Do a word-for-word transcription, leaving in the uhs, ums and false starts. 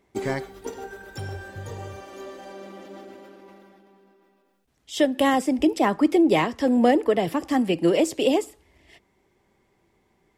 khác. Sơn Ca xin kính chào quý thính giả thân mến của Đài Phát thanh Việt ngữ ét bê ét.